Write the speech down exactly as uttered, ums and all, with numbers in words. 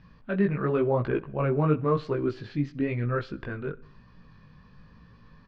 I didn't really want it. What I wanted mostly was to cease being a nurse attendant.